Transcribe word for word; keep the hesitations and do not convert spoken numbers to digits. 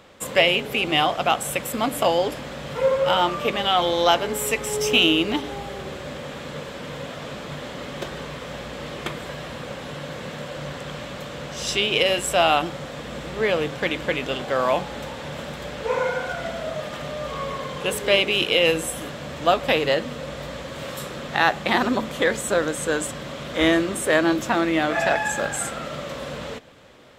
Spayed female, about six months old. Um, came in on eleven sixteen. She is a really pretty, pretty little girl. This baby is located at Animal Care Services in San Antonio, Texas.